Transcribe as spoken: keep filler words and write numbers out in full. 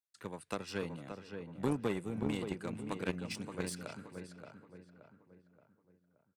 вторжения, был боевым медиком в пограничных войсках.